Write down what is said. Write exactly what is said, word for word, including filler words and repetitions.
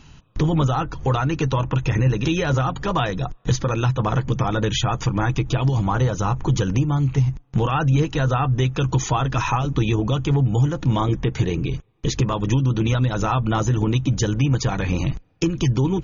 तो वो मजाक उड़ाने के तौर पर कहने लगे कि ये अजाब कब आएगा। इस पर अल्लाह तबारक व तआला ने इरशाद फरमाया कि क्या वो हमारे अजाब को जल्दी मांगते हैं। मुराद यह है कि अजाब देखकर कुफ्फार का हाल तो ये होगा कि वो मोहलत मांगते फिरेंगे, इसके बावजूद वो दुनिया में अजाब नाजिल होने की जल्दी मचा रहे हैं। इनके दोनों